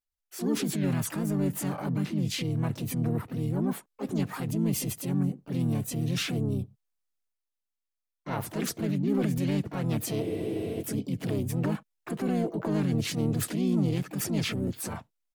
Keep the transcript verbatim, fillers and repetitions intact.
Слушателю рассказывается об отличии маркетинговых приемов от необходимой системы принятия решений. Автор справедливо разделяет понятия и трейдинга, которые около рыночной индустрии нередко смешиваются.